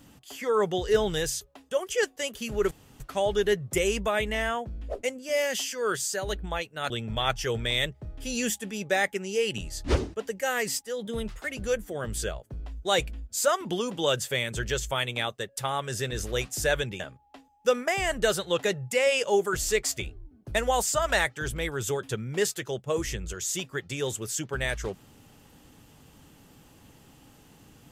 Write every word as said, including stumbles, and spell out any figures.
curable illness, don't you think he would have called it a day by now? And yeah, sure, Selleck might not be Macho Man he used to be back in the eighties, but the guy's still doing pretty good for himself. Like, some Blue Bloods fans are just finding out that Tom is in his late seventies. The man doesn't look a day over sixty. And while some actors may resort to mystical potions or secret deals with supernatural